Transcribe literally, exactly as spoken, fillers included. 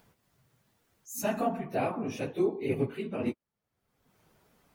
Cinq ans plus tard, le château est repris par les